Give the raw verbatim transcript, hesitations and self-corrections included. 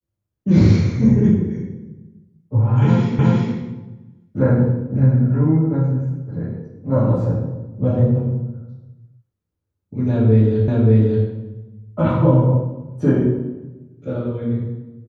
Ay, la, la luz, las estrellas. No, no sé. Me rindo. Una vela, una vela. Sí. Estaba bueno.